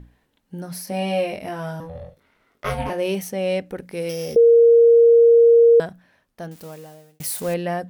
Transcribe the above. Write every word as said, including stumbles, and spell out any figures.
no sé, uh, agradece porque tanto a la de Venezuela